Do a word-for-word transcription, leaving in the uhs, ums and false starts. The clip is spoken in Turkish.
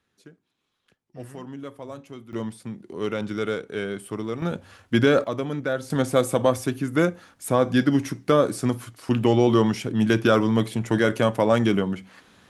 O formülle falan çözdürüyormuşsun öğrencilere e, sorularını. Bir de adamın dersi mesela sabah sekizde, saat yedi buçukta sınıf full dolu oluyormuş. Millet yer bulmak için çok erken falan geliyormuş.